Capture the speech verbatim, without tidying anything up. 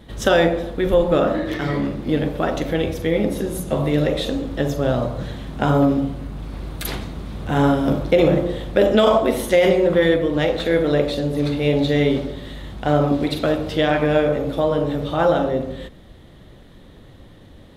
So we've all got, um, you know, quite different experiences of the election as well. Um, uh, anyway, but notwithstanding the variable nature of elections in P N G, um, which both Tiago and Colin have highlighted,